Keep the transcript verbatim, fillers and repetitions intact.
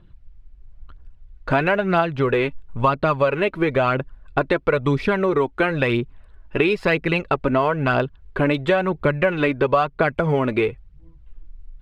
ਖਨਣ ਨਾਲ ਜੁੜੇ ਵਾਤਾਵਰਣਿਕ ਵਿਗਾੜ ਅਤੇ ਪ੍ਰਦੂਸ਼ਣ ਨੂੰ ਰੋਕਣ ਲਈ ਰੀਸਾਈਕਲਿੰਗ ਅਪਣਾਉਣ ਨਾਲ ਖਣਿਜਾਂ ਨੂੰ ਕੱਢਣ ਲਈ ਦਬਾਅ ਘੱਟ ਹੋਣਗੇ।